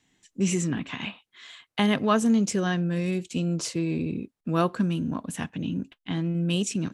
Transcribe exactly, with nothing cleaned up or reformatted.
this isn't okay. And it wasn't until I moved into welcoming what was happening and meeting it